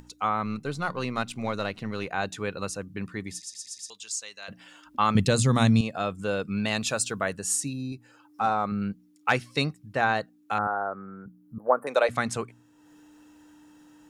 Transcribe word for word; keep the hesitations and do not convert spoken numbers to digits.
Um, there's not really much more that I can really add to it unless I've been previously. I'll just say that um, it does remind me of the Manchester by the Sea. Um, I think that um, one thing that I find so